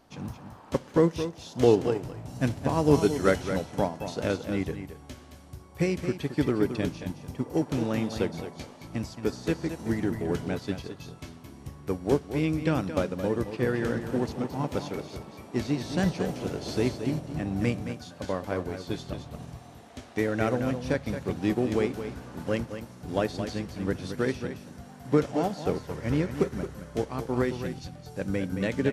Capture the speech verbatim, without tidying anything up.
Approach slowly and follow the directional prompts as needed. Pay particular attention to open lane signals and specific reader board messages. The work being done by the motor carrier enforcement officers is essential to the safety and maintenance of our highway system. They are not only checking for legal weight, length, licensing, and registration, but also for any equipment or operations that may negatively